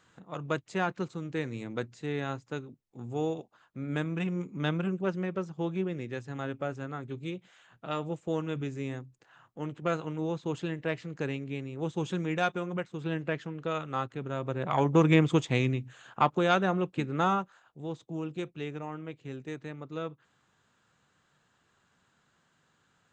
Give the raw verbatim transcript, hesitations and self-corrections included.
और बच्चे आजकल सुनते नहीं है, बच्चे आज तक वो मेमोरी मेमोरी उनके पास, मेरे पास होगी भी नहीं जैसे हमारे पास है ना, क्योंकि अ, वो फोन में बिजी हैं। उनके पास उन वो सोशल इंटरेक्शन करेंगे ही नहीं, वो सोशल मीडिया पे होंगे बट सोशल इंटरेक्शन उनका ना के बराबर है, आउटडोर गेम्स कुछ है ही नहीं। आपको याद है हम लोग कितना वो स्कूल के प्लेग्राउंड में खेलते थे, मतलब